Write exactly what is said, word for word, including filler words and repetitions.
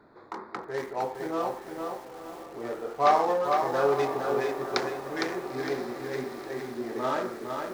Take option off. We have the power, and now we need to put it using the H D M I.